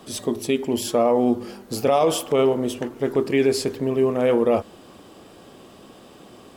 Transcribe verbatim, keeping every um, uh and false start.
ciklusa u zdravstvu. Evo, mi smo preko trideset milijuna eura